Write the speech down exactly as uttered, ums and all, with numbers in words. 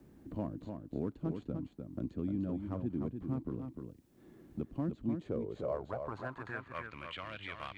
parts or touch them until you know how to do it properly. The parts we chose are representative of the majority of objects.